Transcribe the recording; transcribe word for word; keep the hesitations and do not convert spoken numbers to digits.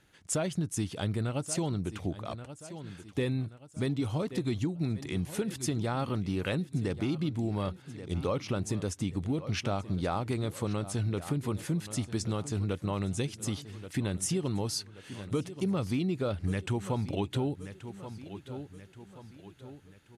zeichnet sich ein Generationenbetrug ab. Denn wenn die heutige Jugend in fünfzehn Jahren die Renten der Babyboomer, in Deutschland sind das die geburtenstarken Jahrgänge von neunzehnhundertfünfundfünfzig bis neunzehnhundertneunundsechzig, finanzieren muss, wird immer weniger netto vom Brutto